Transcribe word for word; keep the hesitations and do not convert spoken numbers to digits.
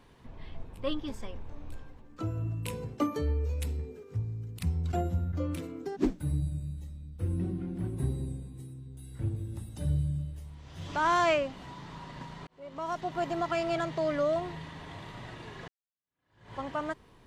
Thank you sa'yo. Tay! Baka po pwede makahingi ng tulong? Pangpamat...